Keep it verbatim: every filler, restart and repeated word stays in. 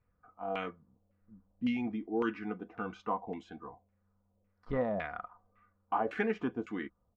uh, being the origin of the term Stockholm Syndrome. Yeah. I finished it this week.